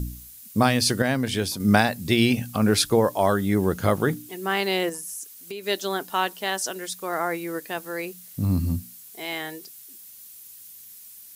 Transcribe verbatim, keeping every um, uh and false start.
My Instagram is just Matt D underscore R U recovery. And mine is Be Vigilant Podcast underscore R U recovery. Mm-hmm. And